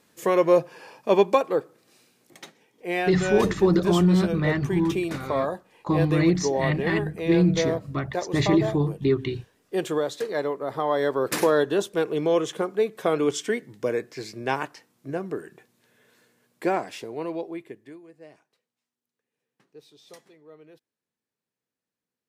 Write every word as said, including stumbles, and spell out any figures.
in front of a of a butler. And, they fought for uh, the honor, manhood, uh, comrades, and, and adventure, and, uh, but especially for duty. Interesting. I don't know how I ever acquired this. Bentley Motors Company, Conduit Street, but it is not numbered. Gosh, I wonder what we could do with that. This is something reminiscent.